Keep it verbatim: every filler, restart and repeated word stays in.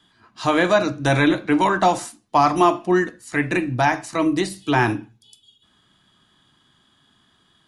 However, the re- revolt of Parma pulled Frederick back from this plan.